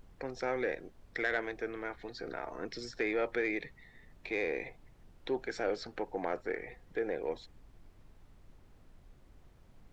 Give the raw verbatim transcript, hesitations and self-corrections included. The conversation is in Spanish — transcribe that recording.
responsable claramente no me ha funcionado. Entonces te iba a pedir que tú que sabes un poco más de, de negocio.